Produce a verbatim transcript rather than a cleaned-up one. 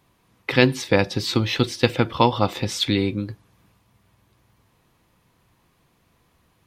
Grenzwerte zum Schutz der Verbraucher festzulegen.